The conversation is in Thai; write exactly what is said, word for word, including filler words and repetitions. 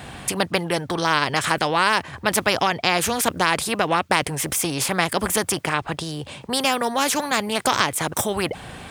จริงมันเป็นเดือนตุลานะคะแต่ว่ามันจะไปออนแอร์ช่วงสัปดาห์ที่แบบว่าแปดถึงสิบสี่ใช่ไหมก็พฤศจิกาพอดีมีแนวโน้มว่าช่วงนั้นเนี่ยก็อาจจะโควิด